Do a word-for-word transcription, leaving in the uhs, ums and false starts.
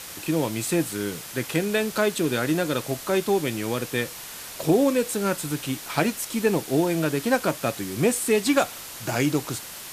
昨日は見せずで、県連会長でありながら国会答弁に追われて高熱が続き張り付きでの応援ができなかったというメッセージが代読